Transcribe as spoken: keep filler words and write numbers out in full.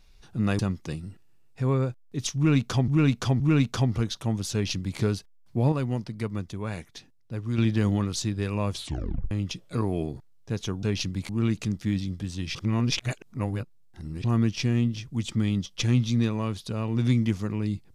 and they something. However, it's really, com really, com really complex conversation because while they want the government to act, they really don't want to see their lives change at all. That's a really confusing position. And climate change, which means changing their lifestyle, living differently,